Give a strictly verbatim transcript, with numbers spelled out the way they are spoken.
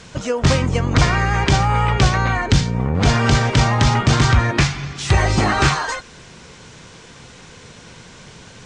You win your mind, oh mind, mind, oh mind, treasure.